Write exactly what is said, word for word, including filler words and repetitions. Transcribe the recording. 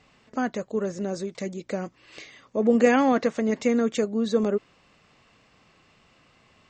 pata kura zinazohitajika. Wabunge hao watafanya tena uchaguzi wa marudio